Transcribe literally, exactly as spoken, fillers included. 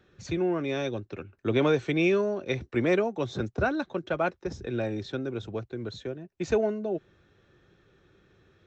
sin una unidad de control. Lo que hemos definido es, primero, concentrar las contrapartes en la edición de presupuesto de inversiones y segundo,